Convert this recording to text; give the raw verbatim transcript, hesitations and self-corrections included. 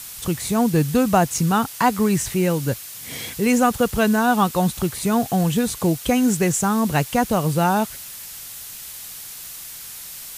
construction de deux bâtiments à Greasefield. Les entrepreneurs en construction ont jusqu'au quinze décembre à quatorze heures